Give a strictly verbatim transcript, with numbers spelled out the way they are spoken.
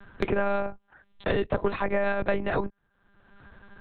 كده تاكل حاجة باينة أوي.